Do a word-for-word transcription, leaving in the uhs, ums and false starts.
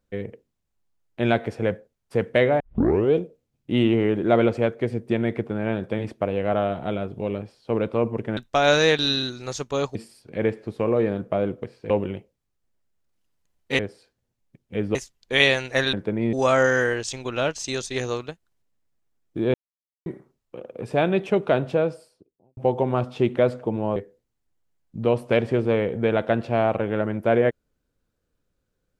eh, en la que se le se pega y la velocidad que se tiene que tener en el tenis para llegar a, a las bolas, sobre todo porque en el El pádel no se puede jugar. tenis eres tú solo y en el pádel pues es doble, es, es doble. Es, en En el el tenis jugar singular, sí o sí es doble. eh, se han hecho canchas un poco más chicas, como de dos tercios de, de la cancha reglamentaria,